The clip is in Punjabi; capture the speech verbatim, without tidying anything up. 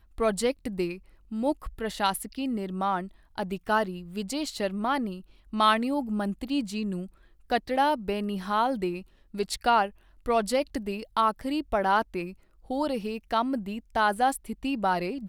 ਪ੍ਰੋਜੈਕਟ ਦੇ ਮੁੱਖ ਪ੍ਰਸ਼ਾਸਕੀ ਨਿਰਮਾਣ ਅਧਿਕਾਰੀ ਵਿਜੈ ਸ਼ਰਮਾ ਨੇ ਮਾਣਯੋਗ ਮੰਤਰੀ ਜੀ ਨੂੰ ਕਟੜਾ ਬਨਿਹਾਲ ਦੇ ਵਿਚਕਾਰ ਪ੍ਰੋਜੈਕਟ ਦੇ ਆਖਰੀ ਪੜਾਅ ਤੇ ਹੋ ਰਹੇ ਕੰਮ ਦੀ ਤਾਜ਼ਾ ਸਥਿਤੀ ਬਾਰੇ